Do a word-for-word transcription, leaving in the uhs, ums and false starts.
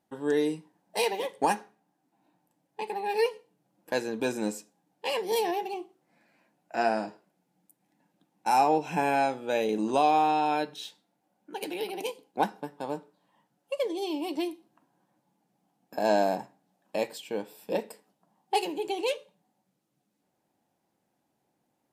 Every what? President business. Uh, I'll have a large. What? What? What? Uh, extra thick.